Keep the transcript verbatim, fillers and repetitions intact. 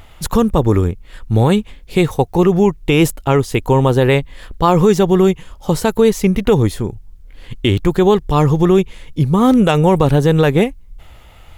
বাছখন পাবলৈ মই সেই সকলোবোৰ টেষ্ট আৰু চে'কৰ মাজেৰে পাৰ হৈ যাবলৈ সঁচাকৈয়ে চিন্তিত হৈছোঁ। এইটো কেৱল পাৰ হ'বলৈ ইমান ডাঙৰ বাধা যেন লাগে।